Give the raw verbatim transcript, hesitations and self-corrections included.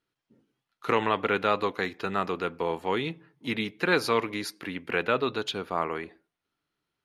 Krom la bredado kaj tenado de bovoj, ili tre zorgis pri bredado de ĉevaloj.